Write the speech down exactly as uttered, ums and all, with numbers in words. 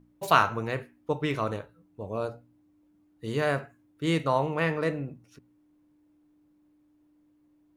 ฝากมึงให้พวกพี่เขาเนี่ยบอกว่าไอ้เหี้ยพี่น้องแม่งเล่น